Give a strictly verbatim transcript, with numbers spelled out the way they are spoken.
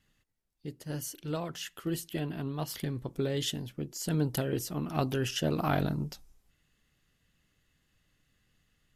It has large Christian and Muslim populations with cemeteries on other Shell Island.